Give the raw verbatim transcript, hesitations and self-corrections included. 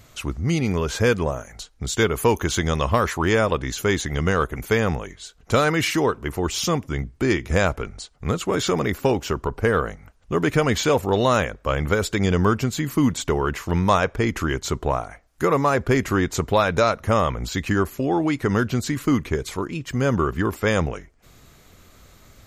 with meaningless headlines instead of focusing on the harsh realities facing American families. Time is short before something big happens, and that's why so many folks are preparing. They're becoming self-reliant by investing in emergency food storage from My Patriot Supply. Go to my patriot supply dot com and secure four-week emergency food kits for each member of your family.